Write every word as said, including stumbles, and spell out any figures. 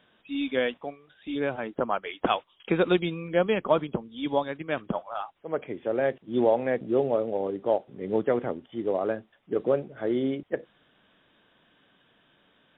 嘅公司咧係皺埋眉頭。其實裏邊有咩改變同以往有啲咩唔同啊？咁啊，其實咧以往咧，如果我喺外國嚟澳洲投資嘅話咧，若果喺一